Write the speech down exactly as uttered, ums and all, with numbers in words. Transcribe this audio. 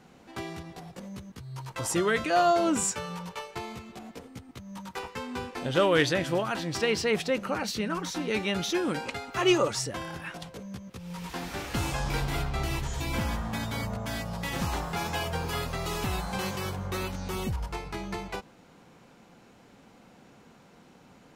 We'll see where it goes. As always, thanks for watching. Stay safe, stay classy, and I'll see you again soon. Adios.